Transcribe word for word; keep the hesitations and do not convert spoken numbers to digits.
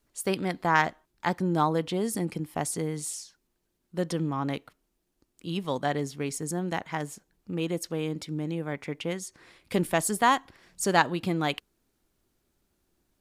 statement that acknowledges and confesses the demonic evil that is racism that has made its way into many of our churches, confesses that so that we can like